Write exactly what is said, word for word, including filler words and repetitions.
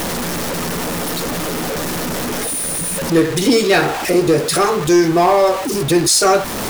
Le bilan est de trente-deux morts et d'une centaine